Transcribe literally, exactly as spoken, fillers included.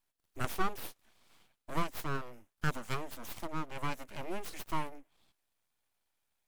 Maar soms wordt zo'n kattenveen, zo'n schimmel, die wordt op immuunsysteem